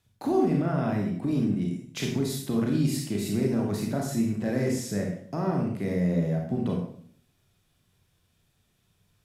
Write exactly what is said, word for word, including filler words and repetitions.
Come mai quindi c'è questo rischio e si vedono questi tassi di interesse anche appunto